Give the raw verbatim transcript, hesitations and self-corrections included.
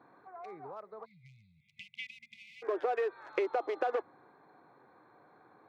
Eduardo González está pitando.